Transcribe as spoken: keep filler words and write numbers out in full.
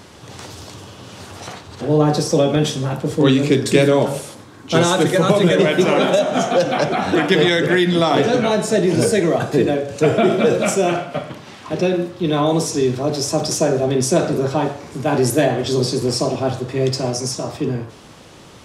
Well, I just thought I'd mention that before. Or you could get off. Just I have to get, I have to get off. We'll give you a green light. I don't mind sending the cigarette, you know. But, uh, I don't, you know, honestly, I just have to say that, I mean, certainly the height that is there, which is obviously the sort of height of the P A towers and stuff, you know.